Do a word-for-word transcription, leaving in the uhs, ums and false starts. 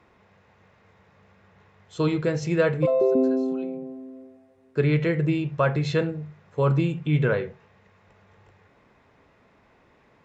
So you can see that we have successfully created the partition for the E drive.